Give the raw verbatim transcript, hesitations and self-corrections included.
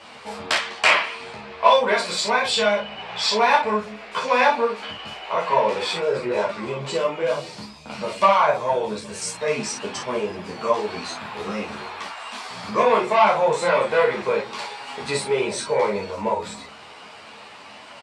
Oh, that's the slap shot. Slapper, clapper. I call it a shut slapper. You know what I'm talking about? The five hole is the space between the goalie's legs. Going five hole sounds dirty, but it just means scoring in the most.